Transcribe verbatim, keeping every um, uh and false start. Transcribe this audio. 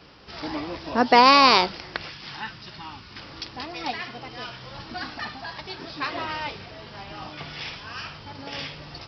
Not bad.